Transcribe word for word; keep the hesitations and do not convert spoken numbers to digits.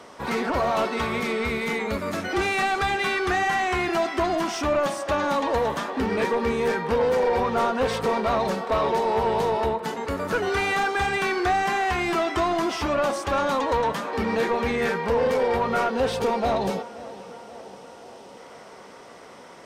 Ti hladi, nije meni Mejro dušu rastalo, nego mi je bona nešto naumpalo. Nije meni Mejro dušu rastalo, nego mi je bona nešto naumpalo.